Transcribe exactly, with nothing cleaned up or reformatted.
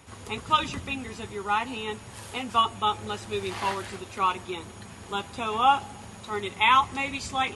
And close your fingers of your right hand and bump, bump, and let's move him forward to the trot again. Left toe up, turn it out maybe slightly.